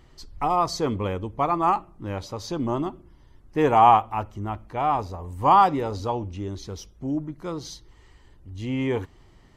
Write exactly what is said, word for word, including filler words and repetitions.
A Assembleia do Paraná, nesta semana, terá aqui na casa várias audiências públicas de